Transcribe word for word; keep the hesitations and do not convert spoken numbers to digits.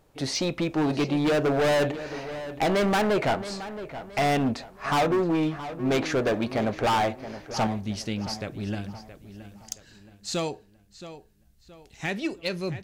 to see people, we get to hear the word, and then Monday comes. And how do we make sure that we can apply some of these things that we learn? So, so, so, have you ever